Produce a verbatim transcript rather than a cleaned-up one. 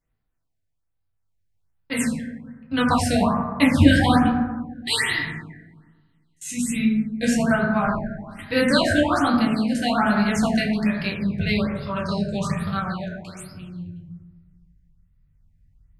Es- no pasó. Sí, sí, eso tal cual. Pero de todas formas, aunque el mundo sea maravillosa técnica que empleo, sobre todo por ser mayor, pues